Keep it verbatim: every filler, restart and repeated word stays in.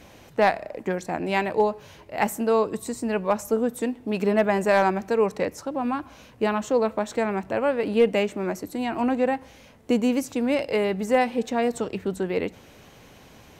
də görsənilir. Yəni o əslində o üçüncü sinir basdığı üçün miqrenə bənzər əlamətlər ortaya çıxıb, amma yanaşı olaraq başqa əlamətlər var və yer dəyişməməsi üçün. Yəni ona görə dediyiniz kimi bizə hekayə çox ipucu verir.